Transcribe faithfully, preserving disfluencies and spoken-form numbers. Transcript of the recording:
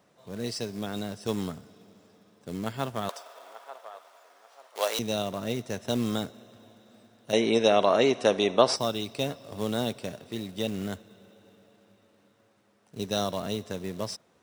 وليست بمعنى ثم. ثم حرف عطف. وإذا رأيت ثم أي إذا رأيت ببصرك هناك في الجنة. إذا رأيت ببصرك